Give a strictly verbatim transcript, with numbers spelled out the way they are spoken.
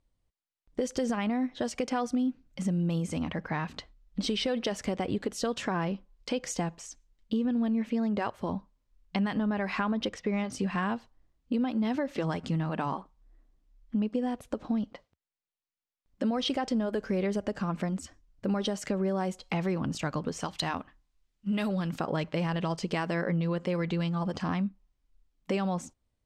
This designer, Jessica tells me, is amazing at her craft, and she showed Jessica that you could still try, take steps, even when you're feeling doubtful, and that no matter how much experience you have, you might never feel like you know it all. And maybe that's the point. The more she got to know the creators at the conference, the more Jessica realized everyone struggled with self-doubt. No one felt like they had it all together or knew what they were doing all the time. They almost